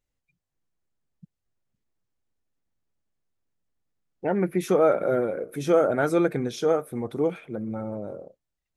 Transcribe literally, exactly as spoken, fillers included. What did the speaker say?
يا عم في شقق، آه، في شقق. انا عايز اقول لك ان الشقق في مطروح لما